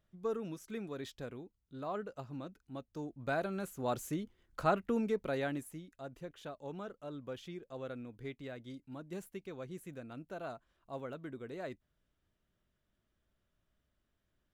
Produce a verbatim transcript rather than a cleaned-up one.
ಇಬ್ಬರು ಮುಸ್ಲಿಂ ವರಿಷ್ಠರು, ಲಾರ್ಡ್ ಅಹ್ಮದ್ ಮತ್ತು ಬ್ಯಾರನೆಸ್ ವಾರ್ಸಿ, ಖಾರ್ಟೂಮ್ಗೆ ಪ್ರಯಾಣಿಸಿ ಅಧ್ಯಕ್ಷ ಒಮರ್ ಅಲ್ ಬಶೀರ್ ಅವರನ್ನು ಭೇಟಿಯಾಗಿ ಮಧ್ಯಸ್ಥಿಕೆ ವಹಿಸಿದ ನಂತರ ಅವಳ ಬಿಡುಗಡೆಯಾಯಿತು.